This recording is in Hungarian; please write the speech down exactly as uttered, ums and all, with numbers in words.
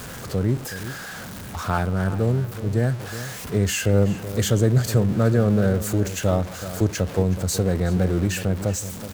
doktorit a Harvardon, ugye, és, és az egy nagyon, nagyon furcsa, furcsa pont a szövegen belül is, mert azt